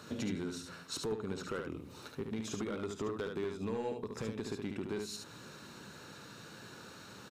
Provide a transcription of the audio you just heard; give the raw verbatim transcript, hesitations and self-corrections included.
Jesus spoke in his cradle. It needs to be understood that there is no authenticity to this